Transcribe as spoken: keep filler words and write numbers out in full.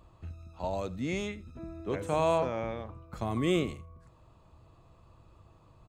هادی دو تا کامی